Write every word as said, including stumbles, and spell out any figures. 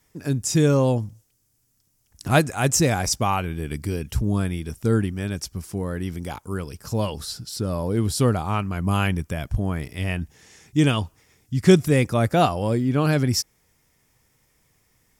until I'd, I'd say I spotted it a good twenty to thirty minutes before it even got really close. So it was sort of on my mind at that point. And, you know, you could think like, oh, well, you don't have any